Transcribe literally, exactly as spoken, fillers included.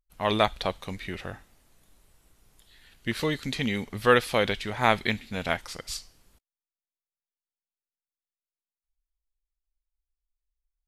or laptop computer. Before you continue, verify that you have internet access.